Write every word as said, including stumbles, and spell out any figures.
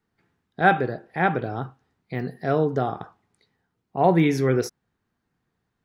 Abida, Abida, and Eldah. All these were the